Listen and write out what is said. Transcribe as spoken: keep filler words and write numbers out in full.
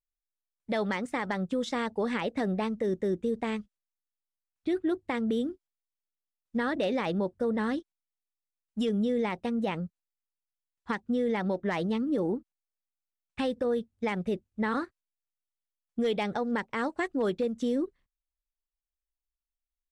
Đầu mãng xà bằng chu sa của hải thần đang từ từ tiêu tan. Trước lúc tan biến, nó để lại một câu nói. Dường như là căn dặn, hoặc như là một loại nhắn nhủ. Thay tôi, làm thịt nó. Người đàn ông mặc áo khoác ngồi trên chiếu.